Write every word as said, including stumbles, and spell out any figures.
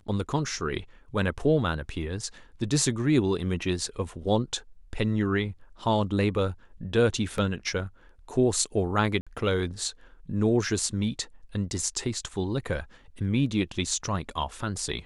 On the contrary, when a poor man appears, the disagreeable images of want, penury, hard labour, dirty furniture, coarse or ragged clothes, nauseous meat, and distasteful liquor immediately strike our fancy.